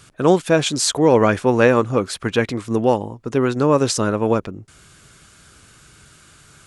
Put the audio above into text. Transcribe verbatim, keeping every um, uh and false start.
An old-fashioned squirrel rifle lay on hooks projecting from the wall, but there was no other sign of a weapon.